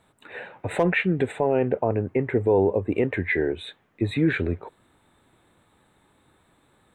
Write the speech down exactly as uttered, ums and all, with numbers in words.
A function defined on an interval of the integers is usually called